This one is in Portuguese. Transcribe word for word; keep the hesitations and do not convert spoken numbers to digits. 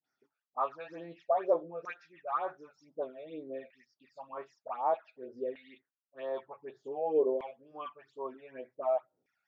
Às vezes a gente faz algumas atividades assim também, né, que, que são mais práticas, e aí é, o professor ou alguma pessoa ali, né, que está